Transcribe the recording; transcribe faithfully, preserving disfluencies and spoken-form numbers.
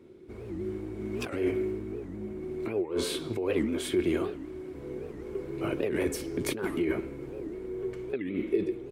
Sorry, I was avoiding the studio, but it's, it's not you. I mean, it...